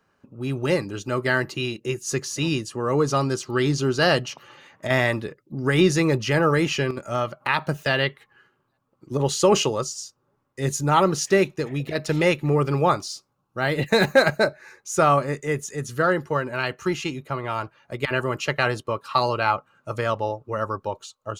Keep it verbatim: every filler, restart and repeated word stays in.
we win. There's no guarantee it succeeds. We're always on this razor's edge, and raising a generation of apathetic little socialists, it's not a mistake that we get to make more than once, right? So it, it's it's very important, and I appreciate you coming on. Again, everyone, check out his book, Hollowed Out, available wherever books are